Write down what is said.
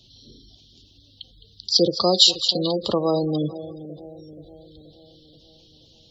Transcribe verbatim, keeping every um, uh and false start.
Циркач, кино про войну.